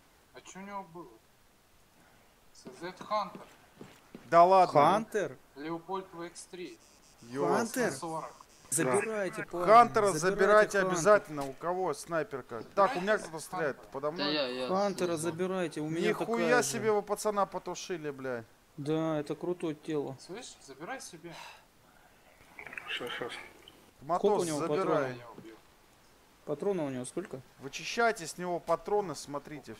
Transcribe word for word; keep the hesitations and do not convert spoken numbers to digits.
А что у него было? зет Hunter. Да ладно. Хантер? Леопольд ви икс три. Хантер? Забирайте, парни. Хантера забирайте Хантер. Обязательно. У кого снайперка? Так, у меня кто-то стреляет подо мной. Да, я, я. Хантера забирайте. У меня нихуя себе же. Вы пацана потушили, блядь. Да, это крутое тело. Слышь, забирай себе. Сейчас, сейчас. Матос, забирай. Патроны у него сколько? Вычищайте с него патроны, смотрите.